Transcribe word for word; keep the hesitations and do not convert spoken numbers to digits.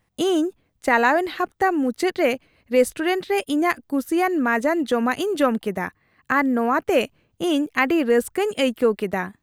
ᱤᱧ ᱪᱟᱞᱟᱣᱮᱱ ᱦᱟᱯᱛᱟ ᱢᱩᱪᱟᱹᱫ ᱨᱮ ᱨᱮᱥᱴᱩᱨᱮᱱᱴ ᱨᱮ ᱤᱧᱟᱹᱜ ᱠᱩᱥᱤᱭᱟᱱ ᱢᱟᱸᱡᱟᱱ ᱡᱚᱢᱟᱜ ᱤᱧ ᱡᱚᱢ ᱠᱮᱫᱟ ᱟᱨ ᱱᱚᱶᱟᱛᱮ ᱤᱧ ᱟᱹᱰᱤ ᱨᱟᱹᱥᱠᱟᱹᱧ ᱟᱹᱭᱠᱟᱹᱣ ᱠᱮᱫᱟ ᱾